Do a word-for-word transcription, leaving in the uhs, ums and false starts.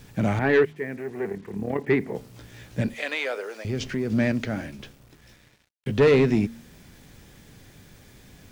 and a higher standard of living for more people than any other in the history of mankind. Today, the